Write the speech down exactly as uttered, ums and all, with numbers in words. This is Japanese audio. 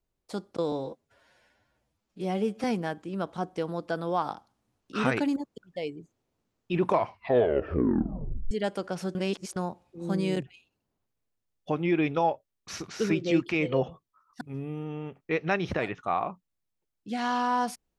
ちょっとやりたいなって今パッて思ったのは、イルはい。カになってみたいです。イルカ。クジラとかその歴史の哺乳類。哺乳類のす水中系の。うーん、え、何したいですか？いやー、